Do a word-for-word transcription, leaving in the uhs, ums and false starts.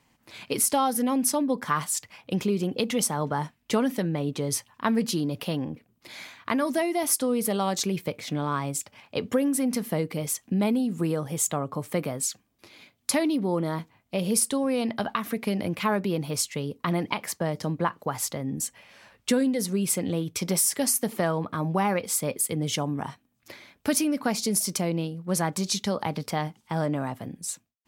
It stars an ensemble cast including Idris Elba, Jonathan Majors and Regina King. And although their stories are largely fictionalised, it brings into focus many real historical figures. Tony Warner, a historian of African and Caribbean history and an expert on black westerns, joined us recently to discuss the film and where it sits in the genre. Putting the questions to Tony was our digital editor, Eleanor Evans.